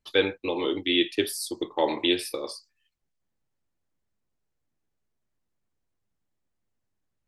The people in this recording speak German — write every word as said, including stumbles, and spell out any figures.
wenden, um irgendwie Tipps zu bekommen? Wie ist das?